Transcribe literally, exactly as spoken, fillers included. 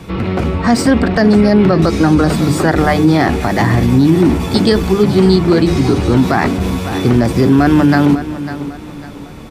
Hasil pertandingan babak enam belas besar lainnya pada hari Minggu tiga puluh Juni dua ribu dua puluh empat, timnas Jerman menang